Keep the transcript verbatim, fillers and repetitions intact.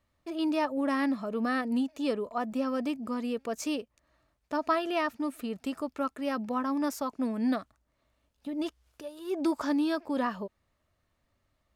Air India उडानहरूमा नीतिहरू अद्यावधिक गरिएपछि तपाईँले आफ्नो फिर्तीको प्रक्रिया बढाउन सक्नुहुन्न, यो निकै दुखनीय कुरा हो।